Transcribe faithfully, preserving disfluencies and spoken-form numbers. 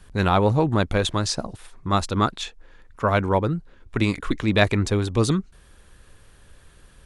"Then I will hold my purse myself, Master Much," cried Robin, putting it quickly back into his bosom.